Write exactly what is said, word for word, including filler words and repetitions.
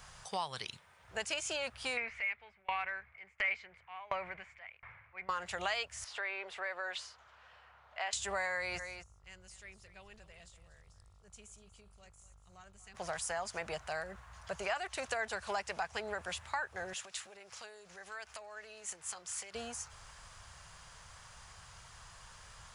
quality. The T C E Q samples water in stations all over the state. We monitor lakes, streams, rivers, estuaries, and the streams that go into the estuaries. The T C E Q collects a lot of the samples ourselves, maybe a third, but the other two-thirds are collected by Clean Rivers partners, which would include river authorities and some cities.